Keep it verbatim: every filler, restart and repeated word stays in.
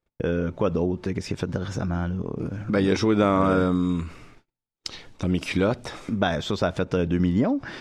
Euh, quoi d'autre? Qu'est-ce qu'il a fait de récemment? Là? Ben, il a joué dans, euh, dans Mes culottes. Ben, ça, ça a fait euh, deux millions.